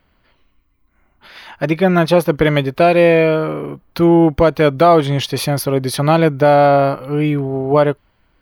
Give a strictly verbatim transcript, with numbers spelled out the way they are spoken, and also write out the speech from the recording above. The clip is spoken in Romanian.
Adică în această premeditare tu poate adaugi niște sensuri adiționale, dar îi oare